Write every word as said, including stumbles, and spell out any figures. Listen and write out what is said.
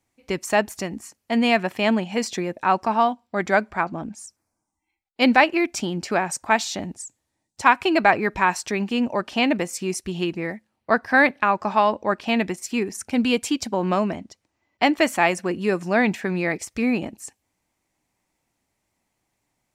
addictive substance and they have a family history of alcohol or drug problems. Invite your teen to ask questions. Talking about your past drinking or cannabis use behavior or current alcohol or cannabis use can be a teachable moment. Emphasize what you have learned from your experience.